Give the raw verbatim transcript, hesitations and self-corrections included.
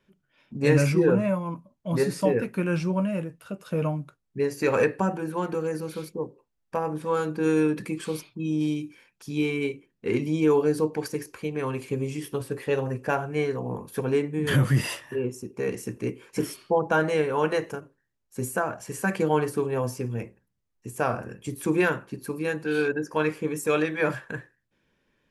Et Bien la sûr, journée, on, on se bien sûr. sentait que la journée, elle est très très longue. Bien sûr, et pas besoin de réseaux sociaux, pas besoin de, de quelque chose qui, qui est lié au réseau pour s'exprimer. On écrivait juste nos secrets dans les carnets, dans- sur les murs. Oui, Et c'était, c'était, c'était spontané et honnête, hein. C'est ça, c'est ça qui rend les souvenirs aussi vrais. C'est ça. Tu te souviens, tu te souviens de, de ce qu'on écrivait sur les murs.